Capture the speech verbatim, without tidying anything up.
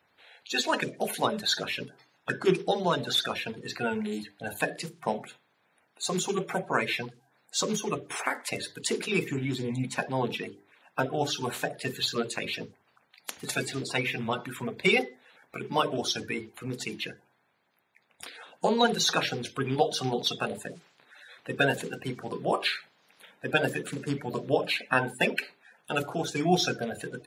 Just like an offline discussion, a good online discussion is going to need an effective prompt, some sort of preparation, some sort of practice, particularly if you're using a new technology, and also effective facilitation. This facilitation might be from a peer, but it might also be from the teacher. Online discussions bring lots and lots of benefit. They benefit the people that watch, they benefit from the people that watch and think, and of course they also benefit the